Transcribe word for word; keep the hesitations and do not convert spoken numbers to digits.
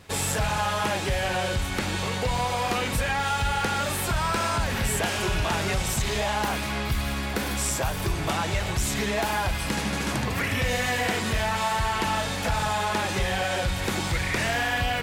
Сает, боль терзает. Затуманен взгляд, затуманен взгляд. Время